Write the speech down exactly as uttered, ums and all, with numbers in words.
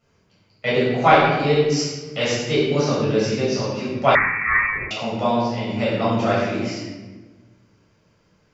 At the quiet estate, most of the residents occupied compounds and had long driveways.